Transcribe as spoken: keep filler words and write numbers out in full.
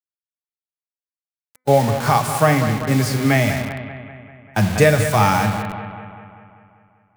Former cop framed an innocent man, identified